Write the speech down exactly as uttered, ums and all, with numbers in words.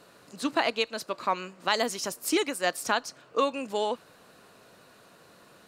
ein super Ergebnis bekommen, weil er sich das Ziel gesetzt hat, irgendwo